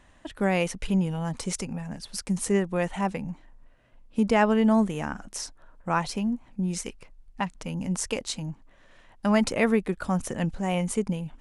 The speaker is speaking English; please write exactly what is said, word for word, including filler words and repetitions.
But Gray's opinion on artistic matters was considered worth having. He dabbled in all the arts, writing, music, acting and sketching, and went to every good concert and play in Sydney,